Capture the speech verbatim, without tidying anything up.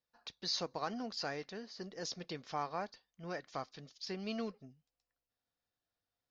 Bis zur Brandungsseite sind es mit dem Fahrrad nur etwa fünfzehn Minuten.